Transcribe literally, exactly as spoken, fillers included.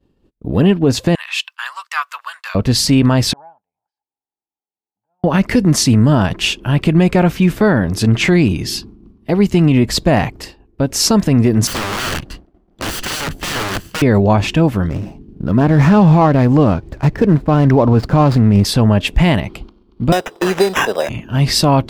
When it was finished, I looked out the window to see my surroundings. Well, I couldn't see much. I could make out a few ferns and trees. Everything you'd expect, but something didn't seem right. Fear washed over me. No matter how hard I looked, I couldn't find what was causing me so much panic. But eventually, I saw